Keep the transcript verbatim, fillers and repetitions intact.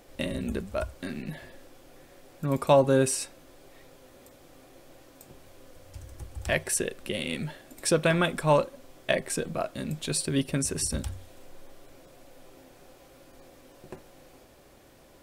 and a button. And we'll call this exit game, except I might call it exit button just to be consistent.